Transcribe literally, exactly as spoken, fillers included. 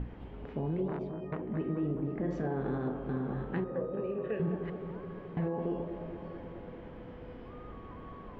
For me, it's with me because uh, uh, I'm the